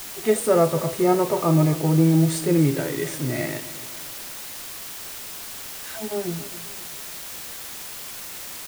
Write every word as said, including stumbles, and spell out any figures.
オーケストラとかピアノとかのレコーディングもしてるみたいですね。うん